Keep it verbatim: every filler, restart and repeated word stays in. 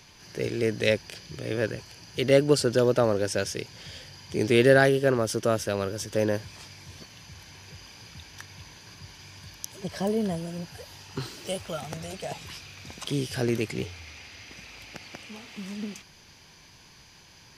তাইলে দেখ ভাইবা দেখ এটা এক বছর যাবত আমার কাছে আছে কিন্তু এটার আগেকার মাছও তো আছে আমার কাছে তাই না খালি না দেখলাম দেখা কি খালি দেখলি